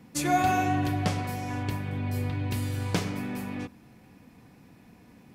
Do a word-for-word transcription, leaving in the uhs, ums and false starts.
Trust.